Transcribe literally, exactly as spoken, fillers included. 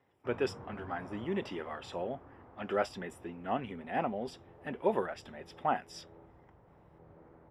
But this undermines the unity of our soul, underestimates the non-human animals, and overestimates plants.